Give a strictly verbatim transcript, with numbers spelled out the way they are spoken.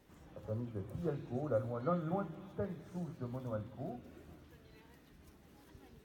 la famille de Tielco, la loin, lointaine souche de Mono Elco.